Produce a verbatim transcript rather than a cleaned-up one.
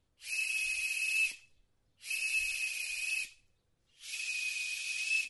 Shh. Shh. Shh.